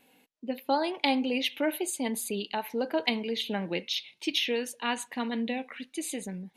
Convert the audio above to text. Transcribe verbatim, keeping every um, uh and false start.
The following English proficiency of local English language teachers has come under criticism.